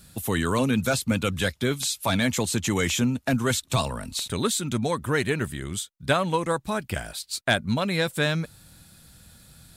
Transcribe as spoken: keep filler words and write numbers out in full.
For your own investment objectives, financial situation, and risk tolerance. To listen to more great interviews, download our podcasts at Money F M.